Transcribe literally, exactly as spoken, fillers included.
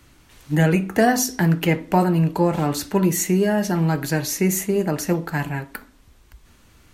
Delictes en què poden incórrer els policies en l'exercici del seu càrrec.